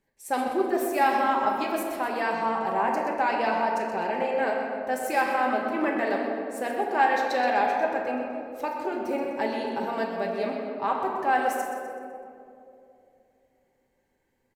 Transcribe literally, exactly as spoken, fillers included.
सम्भूतस्याः अव्यवस्थायाः अराजकतायाः च कारणेन तस्याः मन्त्रिमण्डलं, सर्वकारश्च राष्ट्रपतिं फख्रुद्दीन् अली अहमद् वर्यम् आपत्कालस्य